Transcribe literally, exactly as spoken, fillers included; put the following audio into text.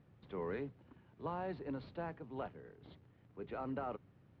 story lies in a stack of letters, which undoubtedly